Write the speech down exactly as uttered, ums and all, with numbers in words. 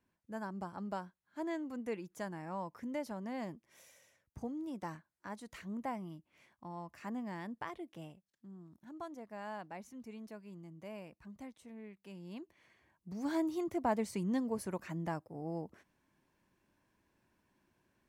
난 안 봐, 안 봐 하는 분들 있잖아요. 근데 저는 봅니다. 아주 당당히 어, 가능한 빠르게 음, 한번 제가 말씀드린 적이 있는데 방탈출 게임 무한 힌트 받을 수 있는 곳으로 간다고.